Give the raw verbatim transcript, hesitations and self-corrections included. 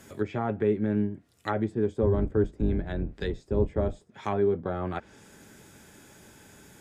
Rashad Bateman, obviously they're still run first team, and they still trust Hollywood Brown.